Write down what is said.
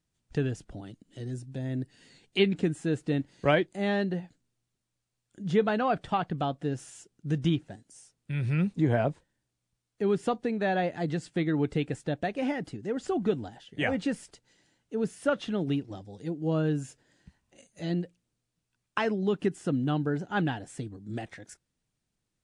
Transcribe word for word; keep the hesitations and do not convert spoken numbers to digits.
to this point. It has been inconsistent. Right. And, Jim, I know I've talked about this, the defense. Mm-hmm. You have. It was something that I, I just figured would take a step back. It had to. They were so good last year. Yeah. It just, it was such an elite level. It was, and I look at some numbers. I'm not a sabermetrics